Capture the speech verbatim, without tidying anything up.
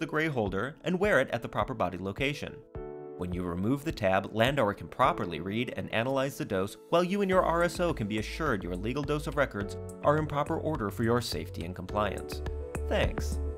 the gray holder and wear it at the proper body location. When you remove the tab, Landauer can properly read and analyze the dose, while you and your R S O can be assured your legal dose of records are in proper order for your safety and compliance. Thanks.